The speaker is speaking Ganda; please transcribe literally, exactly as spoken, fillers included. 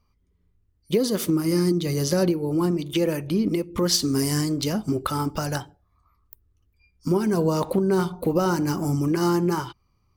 Joseph Mayanja yazaalibwa omwami Gerard ne Prosy Mayanja mu Kampala. Mwana wa kuna ku baana omunaana.